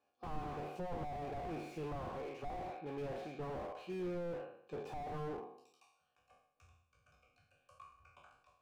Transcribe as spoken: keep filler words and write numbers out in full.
Um, the formatting that we see on page, right? Let me actually go up here to title.